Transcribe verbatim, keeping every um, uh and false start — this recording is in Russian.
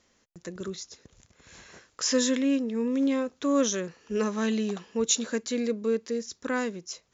Это грусть. К сожалению, у меня тоже навали. Очень хотели бы это исправить.